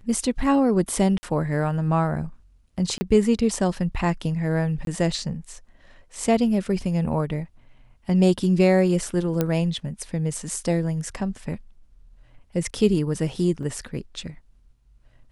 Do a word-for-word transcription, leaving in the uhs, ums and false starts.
Mister Power would send for her on the morrow, and she busied herself in packing her own possessions, setting everything in order, and making various little arrangements for Missus Sterling's comfort, as Kitty was a heedless creature.